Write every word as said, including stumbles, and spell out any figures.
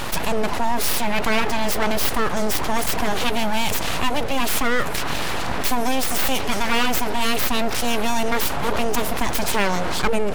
in the Porsche, regarded as one of Scotland's political heavyweights. It would be a shock to lose the seat, but the rise of the S N P really must have been difficult to challenge. I mean,